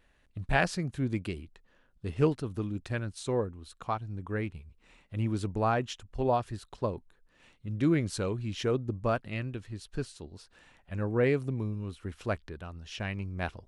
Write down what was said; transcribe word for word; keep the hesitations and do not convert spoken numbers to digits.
In passing through the gate, the hilt of the lieutenant's sword was caught in the grating, and he was obliged to pull off his cloak. In doing so, he showed the butt end of his pistols, and a ray of the moon was reflected on the shining metal.